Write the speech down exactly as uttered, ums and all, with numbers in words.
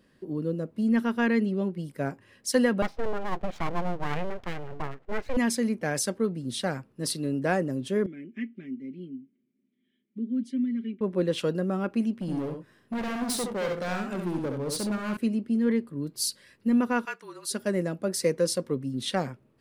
Uno na pinakakaraniwang wika sa labas ng mga kasama ng bahay ng Canada na sinasalita sa probinsya na sinundan ng German at Mandarin. Bukod sa malaking populasyon ng mga Pilipino, maraming suporta ang available sa mga Filipino recruits na makakatulong sa kanilang pagsettle sa probinsya.